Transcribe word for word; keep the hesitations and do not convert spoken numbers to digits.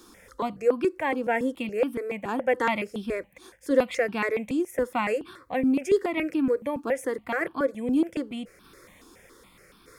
औद्योगिक कार्यवाही के लिए जिम्मेदार बता रही है। सुरक्षा गारंटी, सफाई और निजीकरण के मुद्दों पर सरकार और यूनियन के बीच